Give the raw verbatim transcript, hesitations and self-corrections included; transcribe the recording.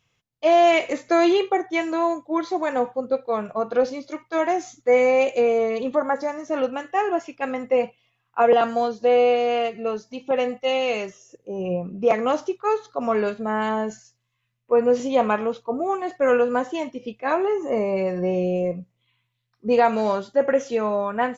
Eh, estoy impartiendo un curso, bueno, junto con otros instructores de eh, información en salud mental. Básicamente hablamos de los diferentes eh, diagnósticos, como los más, pues no sé si llamarlos comunes, pero los más identificables eh, de, digamos, depresión,